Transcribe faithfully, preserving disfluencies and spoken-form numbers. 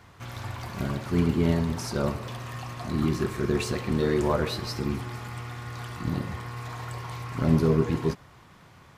uh, clean again, so they use it for their secondary water system. And it runs over people's